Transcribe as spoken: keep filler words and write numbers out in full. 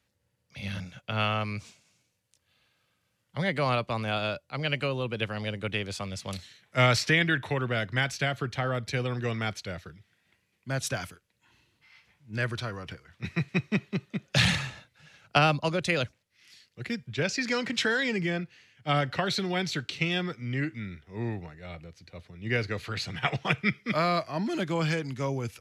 Man, um, I'm gonna go on up on the. Uh, I'm gonna go a little bit different. I'm gonna go Davis on this one. Uh, standard quarterback: Matt Stafford, Tyrod Taylor. I'm going Matt Stafford. Matt Stafford. Never Tyrod Taylor. um, I'll go Taylor. Look at Jesse's going contrarian again. Uh, Carson Wentz or Cam Newton. Oh my God, that's a tough one. You guys go first on that one. uh, I'm gonna go ahead and go with